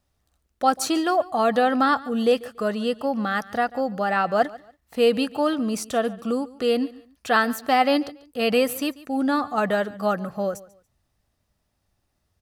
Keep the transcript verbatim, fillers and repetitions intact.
पछिल्लो अर्डरमा उल्लेख गरिएको मात्राको बराबर Fevicol mister glue pain transparent adhesive पुन अर्डर गर्नुहोस्।